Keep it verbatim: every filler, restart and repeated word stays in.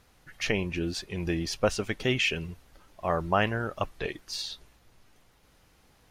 Changes in the specification are minor updates.